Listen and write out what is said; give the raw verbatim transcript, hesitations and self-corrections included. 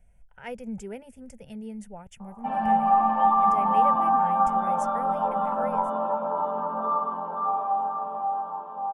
I didn't do anything to the Indians' watch more than look at it, and I made up my mind to rise early and hurry